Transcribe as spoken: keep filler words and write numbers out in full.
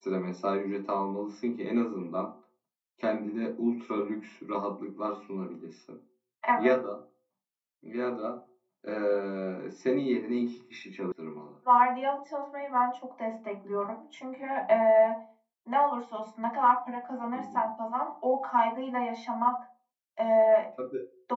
ekstra mesai ücreti almalısın ki en azından kendine ultra lüks rahatlıklar sunabilesin. Evet. Ya da ya da eee, senin yerine iki kişi çalıştırmalı. Vardiyalı çalışmayı ben çok destekliyorum. Çünkü eee, ne olursa olsun, ne kadar para Hı hı. kazanırsan kazan, o kaygıyla yaşamak eee, Tabii.